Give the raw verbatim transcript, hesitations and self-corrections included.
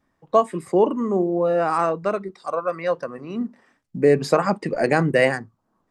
حطها في الفرن وعلى درجة حرارة مية وتمانين. ب- بصراحة بتبقى جامدة يعني.